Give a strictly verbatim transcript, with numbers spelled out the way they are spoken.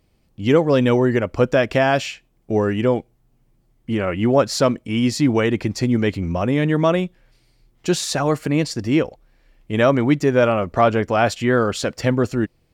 you don't really know where you're going to put that cash, or you don't, you know, you want some easy way to continue making money on your money, just sell or finance the deal. You know, I mean, we did that on a project last year, or September through